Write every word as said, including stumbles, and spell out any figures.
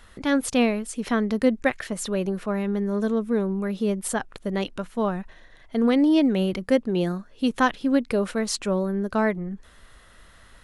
Downstairs, he found a good breakfast waiting for him in the little room where he had slept the night before, and when he had made a good meal, he thought he would go for a stroll in the garden.